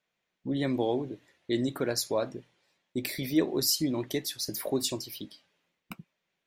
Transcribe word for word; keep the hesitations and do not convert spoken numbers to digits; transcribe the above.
William Broad et Nicholas Wade écrivirent aussi une enquête sur cette fraude scientifique.